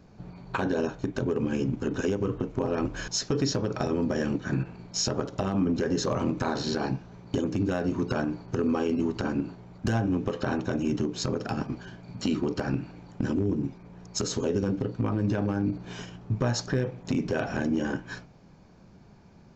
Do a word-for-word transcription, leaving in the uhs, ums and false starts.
adalah kita bermain, bergaya, berpetualang seperti sahabat alam membayangkan. Sahabat alam menjadi seorang Tarzan yang tinggal di hutan, bermain di hutan, dan mempertahankan hidup sahabat alam di hutan. Namun, sesuai dengan perkembangan zaman, Basecraft tidak hanya